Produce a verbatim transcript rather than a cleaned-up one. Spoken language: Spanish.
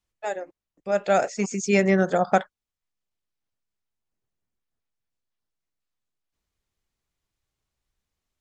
Claro. Poder tra- sí, sí, sí, entiendo trabajar.